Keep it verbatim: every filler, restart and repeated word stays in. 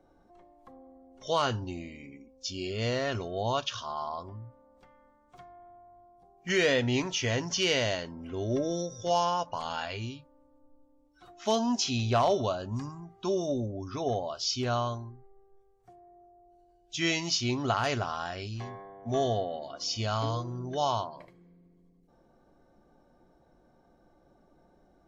浣女结罗裳，月明泉见芦花白。风起遥闻杜若香，君行来来莫相忘。